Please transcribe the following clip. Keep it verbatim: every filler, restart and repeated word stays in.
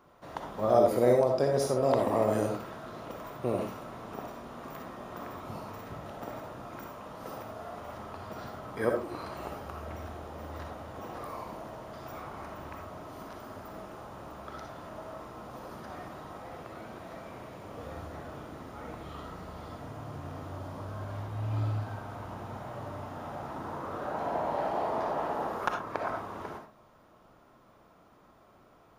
Well, if it ain't one thing, it's another around here. Hmm. Yep.